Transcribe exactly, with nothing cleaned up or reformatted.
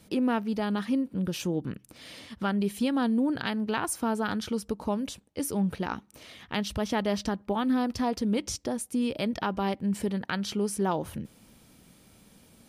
immer wieder nach hinten geschoben. Wann die Firma nun einen Glasfaseranschluss bekommt, ist unklar. Ein Sprecher der Stadt Bornheim teilte mit, dass die Endarbeiten für den Anschluss laufen.